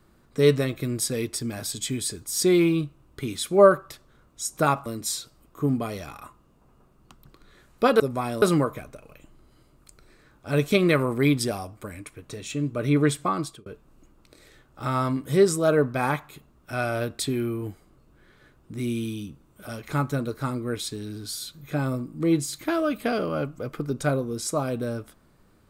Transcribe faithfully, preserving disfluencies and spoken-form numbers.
They then can say to Massachusetts, see, peace worked, stop violence, kumbaya. But the violence doesn't work out that way. Uh, the king never reads the olive branch petition, but he responds to it. Um, his letter back uh, to the uh, Continental Congress is kind of reads kind of like how I, I put the title of the slide of